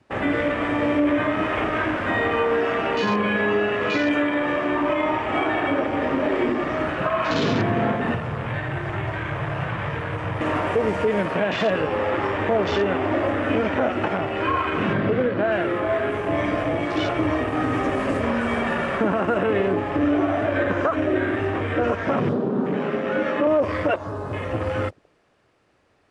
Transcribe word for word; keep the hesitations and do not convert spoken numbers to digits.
He's feeling bad. Oh shit. Look at his head. There he is. Oh.